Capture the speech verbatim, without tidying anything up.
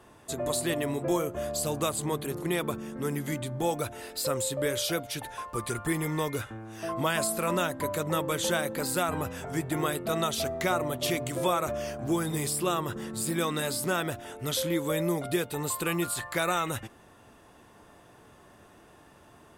К последнему бою солдат смотрит в небо, но не видит Бога. Сам себе шепчет: потерпи немного. Моя страна, как одна большая казарма. Видимо, это наша карма. Че Гевара, воины ислама, зеленое знамя. Нашли войну где-то на страницах Корана.